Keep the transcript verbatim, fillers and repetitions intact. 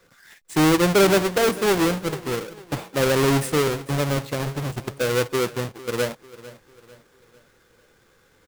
Sí, dentro del resultado estuvo bien porque la verdad lo hice una noche antes, así que todavía tuve tiempo, ¿verdad?